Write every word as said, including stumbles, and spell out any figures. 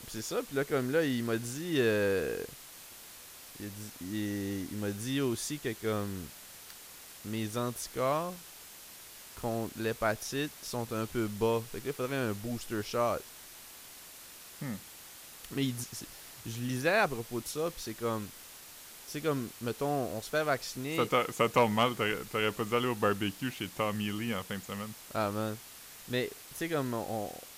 c'est ça, puis là, comme là, il m'a dit, euh, il, dit il, il m'a dit aussi que comme mes anticorps contre l'hépatite sont un peu bas. Fait que là, il faudrait un booster shot. Hmm. Mais il dit, je lisais à propos de ça, puis c'est comme, tu sais, comme, mettons, on se fait vacciner. Ça, ça tombe mal, t'aurais, t'aurais pas dû aller au barbecue chez Tommy Lee en fin de semaine. Ah, man. Mais, tu sais, comme, on,